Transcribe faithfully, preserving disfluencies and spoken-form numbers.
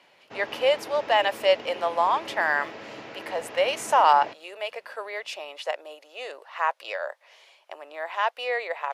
Your kids will benefit in the long term because they saw you make a career change that made you happier. And when you're happier, you're happier.